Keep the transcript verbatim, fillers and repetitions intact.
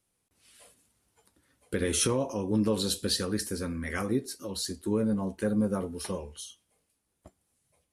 Per això alguns dels especialistes en megàlits els situen en el terme d'arbussols.